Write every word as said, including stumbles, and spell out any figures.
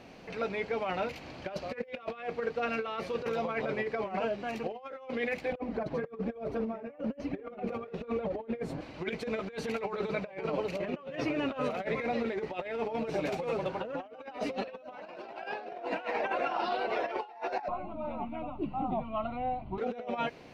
നീക്കമാണ്, കസ്റ്റഡി അപായപ്പെടുത്താനുള്ള ആസൂത്രിതമായിട്ടുള്ള നീക്കമാണ്. ഓരോ മിനിറ്റിലും കസ്റ്റഡി ഉദ്യോഗസ്ഥന്മാരെ തിരുവനന്തപുരത്ത് നിന്ന് പോലീസ് വിളിച്ച് നിർദ്ദേശങ്ങൾ കൊടുക്കുന്നുണ്ടായിരുന്നു. ആയിരിക്കണമെന്നില്ല, ഇത് പറയാതെ പോകാൻ പറ്റില്ല. വളരെ ഗുരുതരമായി